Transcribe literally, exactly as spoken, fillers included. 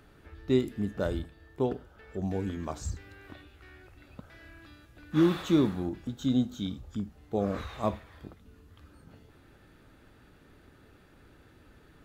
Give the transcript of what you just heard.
てみたいと思います。YouTube いちにちいっぽんアップ